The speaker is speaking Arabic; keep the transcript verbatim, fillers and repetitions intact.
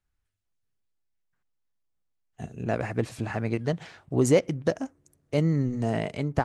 لا، بحب الفلفل الحامي جدا. وزائد بقى ان انت